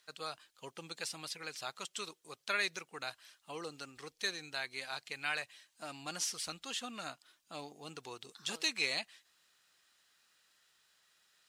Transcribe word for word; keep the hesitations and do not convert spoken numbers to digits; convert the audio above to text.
ಅಥವಾ ಕೌಟುಂಬಿಕ ಸಮಸ್ಯೆಗಳಲ್ಲಿ ಸಾಕಷ್ಟು ಒತ್ತಡ ಇದ್ರೂ ಕೂಡ ಅವಳೊಂದು ನೃತ್ಯದಿಂದಾಗಿ ಆಕೆ ನಾಳೆ ಮನಸ್ಸು ಸಂತೋಷವನ್ನ ಹೊಂದಬಹುದು. ಜೊತೆಗೆ